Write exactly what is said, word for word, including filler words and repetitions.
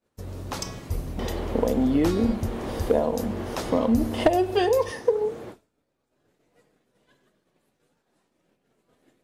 When you fell from heaven.